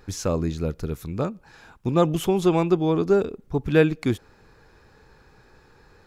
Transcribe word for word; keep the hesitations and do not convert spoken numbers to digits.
biz sağlayıcılar tarafından. Bunlar bu son zamanda bu arada popülerlik gösteriyor.